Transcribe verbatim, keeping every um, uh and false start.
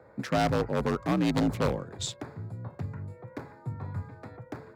travel over uneven floors.